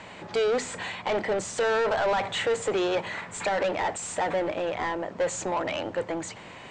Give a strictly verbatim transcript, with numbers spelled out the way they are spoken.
reduce and conserve electricity starting at seven A M this morning. Good things.